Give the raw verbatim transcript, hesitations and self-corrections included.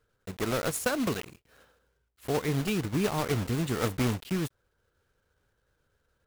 regular assembly. For indeed we are in danger of being accused